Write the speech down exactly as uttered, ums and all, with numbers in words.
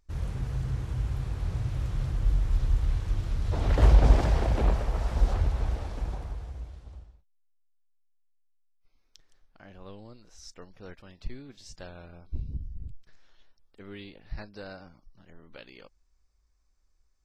Alright, hello everyone, this is Stormkiller twenty-two. Just, uh, everybody had, uh, not everybody,